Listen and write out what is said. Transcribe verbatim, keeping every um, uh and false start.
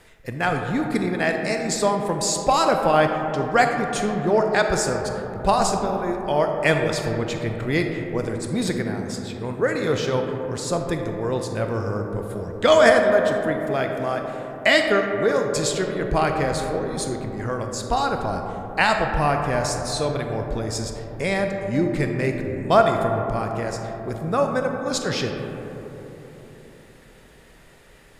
And now you can even add any song from Spotify directly to your episodes. The possibilities are endless for what you can create, whether it's music analysis, your own radio show, or something the world's never heard before. Go ahead and let your freak flag fly. Anchor will distribute your podcast for you so it can be heard on Spotify, Apple Podcasts, and so many more places. And you can make money from your podcast with no minimum listenership.